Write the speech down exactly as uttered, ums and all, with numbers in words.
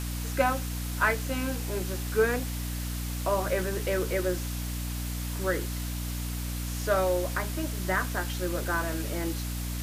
Disco icing was just good. Oh, it was it, it was great. So I think that's actually what got him. And